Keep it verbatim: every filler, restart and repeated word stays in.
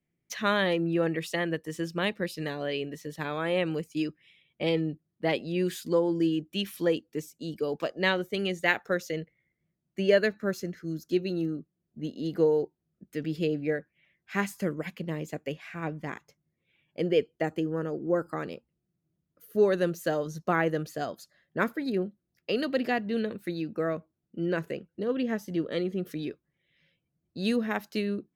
time you understand that this is my personality and this is how I am with you, and that you slowly deflate this ego. But now the thing is, that person, the other person who's giving you the ego, the behavior, has to recognize that they have that, and that, that they want to work on it for themselves, by themselves, not for you. Ain't nobody got to do nothing for you, girl. Nothing. Nobody has to do anything for you. You have to